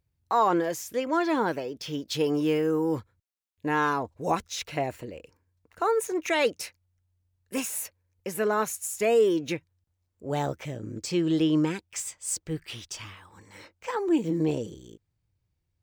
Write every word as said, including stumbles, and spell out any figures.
Honestly, what are they teaching you? Now, watch carefully. Concentrate. This is the last stage. Welcome to Limax Spooky Town. Come with me.